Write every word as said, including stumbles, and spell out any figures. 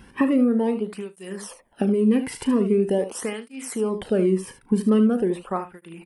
Having reminded you of this, I may next tell you that Sandy Seal Place was my mother's property.